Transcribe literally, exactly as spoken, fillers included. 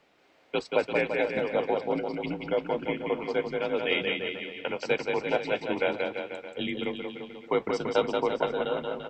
Los patriarcas galápagos nunca podrían conocer nada de ella, a no ser por la lectura. El libro fue presentado por Canadá